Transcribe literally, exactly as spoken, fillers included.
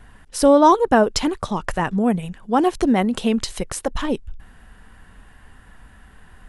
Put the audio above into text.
So along about ten o'clock that morning, one of the men came to fix the pipe.